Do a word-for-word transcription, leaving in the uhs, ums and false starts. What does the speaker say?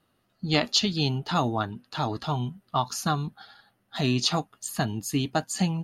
若出現頭暈、頭痛、噁心、氣促、神志不清